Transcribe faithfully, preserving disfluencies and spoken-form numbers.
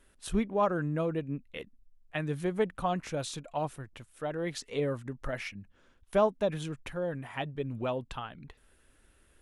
Sweetwater noted it, and the vivid contrast it offered to Frederick's air of depression, felt that his return had been well-timed.